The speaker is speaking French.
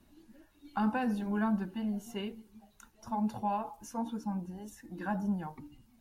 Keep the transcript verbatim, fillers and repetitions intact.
Impasse du Moulin de Pellissey, trente-trois, cent soixante-dix Gradignan